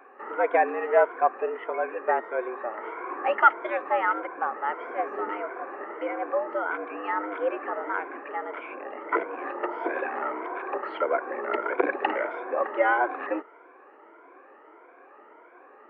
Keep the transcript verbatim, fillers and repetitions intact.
Burada kendini biraz kaptırmış olabilir, ben söyleyeyim sana. Ay kaptırırsa yandık vallahi, bir süre sonra yok. Birini bulduğu an dünyanın geri kalanı arka plana düşüyor resmen. Selam. Kusura bakmayın abi, beklettim biraz. Yok ya, sıkıntı.